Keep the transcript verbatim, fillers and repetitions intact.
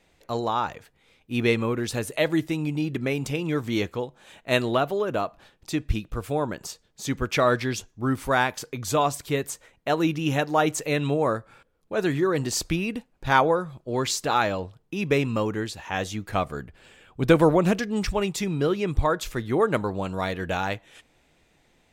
alive. eBay Motors has everything you need to maintain your vehicle and level it up to peak performance. Superchargers, roof racks, exhaust kits, L E D headlights, and more. Whether you're into speed, power, or style, eBay Motors has you covered. With over one hundred twenty-two million parts for your number one ride or die,